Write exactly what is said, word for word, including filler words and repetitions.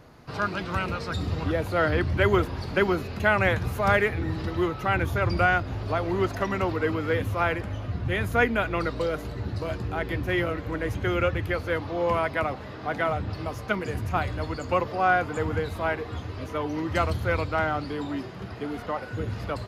Turn things around that second quarter. Yes, sir. It, they was they was kind of excited, and we were trying to set them down. Like when we was coming over, they was excited. They didn't say nothing on the bus, but I can tell you when they stood up, they kept saying, "Boy, I got a, I got a, my stomach is tight." Now with the butterflies, and they was excited. And so when we got to settle down, then we then we started putting stuff.